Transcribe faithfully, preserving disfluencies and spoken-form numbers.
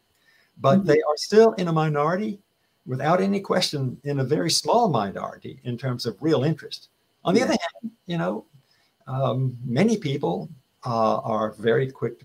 But mm-hmm. they are still in a minority, without any question, in a very small minority in terms of real interest. On the yeah. other hand, you know, um, many people uh, are very quick to